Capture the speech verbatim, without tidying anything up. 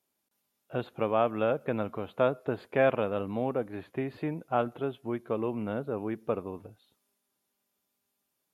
És probable que en el costat esquerre del mur existissin altres vuit columnes avui perdudes.